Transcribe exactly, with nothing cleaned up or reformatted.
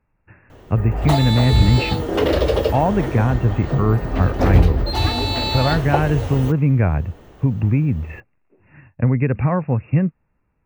of the human imagination. All the gods of the earth are idols, but our God is the living God who bleeds. And we get a powerful hint